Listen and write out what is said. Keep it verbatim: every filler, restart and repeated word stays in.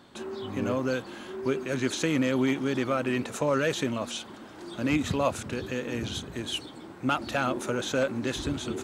You know, the, we, as you've seen here, we, we're divided into four racing lofts, and each loft is, is mapped out for a certain distance and